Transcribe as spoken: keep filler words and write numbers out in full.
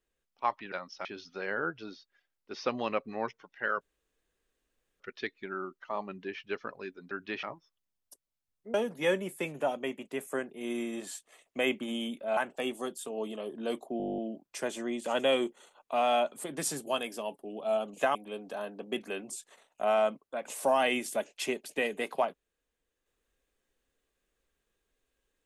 popular down south is there? Does does someone up north prepare a particular common dish differently than their dish south? No, the only thing that may be different is maybe uh, fan favorites or, you know, local treasuries. I know uh, this is one example. Um, down in England and the Midlands, um, like fries, like chips, they're they're quite